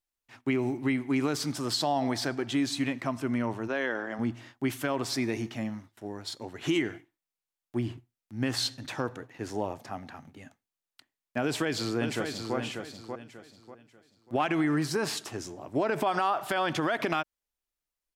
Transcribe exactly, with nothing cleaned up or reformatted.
We, we, we listen to the song, we say, but Jesus, you didn't come through me over there. And we, we fail to see that he came for us over here. We misinterpret his love time and time again. Now, this raises an interesting question. Why do we resist his love? What if I'm not failing to recognize